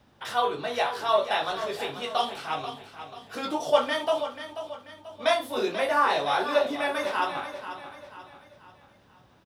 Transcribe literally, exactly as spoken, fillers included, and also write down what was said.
เข้าหรือไม่อยากเข้าแต่มันคือสิ่งที่ต้องทำคือทุกคนแม่งต้องแม่งฝืนไม่ได้วะเรื่องที่แม่งไม่ทำ